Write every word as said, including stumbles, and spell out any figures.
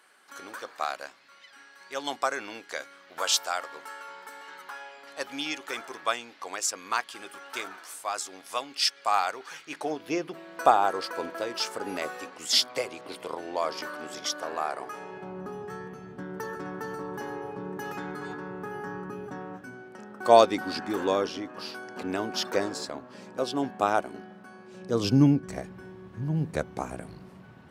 que nunca para. Ele não para nunca, o bastardo. Admiro quem por bem com essa máquina do tempo faz um vão disparo e com o dedo para os ponteiros frenéticos, histéricos de relógio que nos instalaram. Códigos biológicos que não descansam, eles não param, eles nunca, nunca param.